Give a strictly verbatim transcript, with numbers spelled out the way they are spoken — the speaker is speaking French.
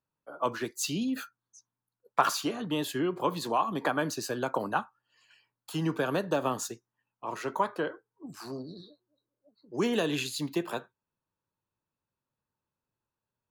objectives, partielles bien sûr, provisoires, mais quand même c'est celle-là qu'on a, qui nous permettent d'avancer. Alors je crois que vous, oui, la légitimité